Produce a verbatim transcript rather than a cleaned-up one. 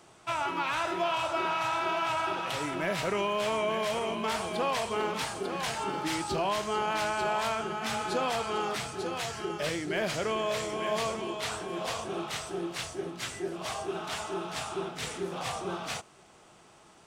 ای مهر و مهتابم بیتابم بیتابم ای مهر و